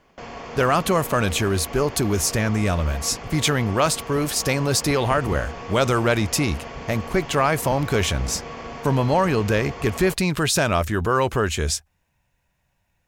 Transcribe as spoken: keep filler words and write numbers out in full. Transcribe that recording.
Their outdoor furniture is built to withstand the elements, featuring rust-proof stainless steel hardware, weather-ready teak, and quick-dry foam cushions. For Memorial Day, get fifteen percent off your Burrow purchase